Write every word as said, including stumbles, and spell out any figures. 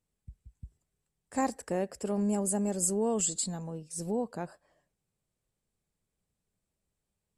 Kartkę, którą miał zamiar złożyć na moich zwłokach